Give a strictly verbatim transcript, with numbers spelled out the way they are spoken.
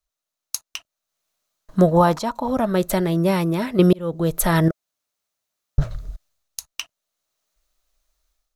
Mũgwanja kũhũra maita na inyanya nĩ mĩrongo ĩtano.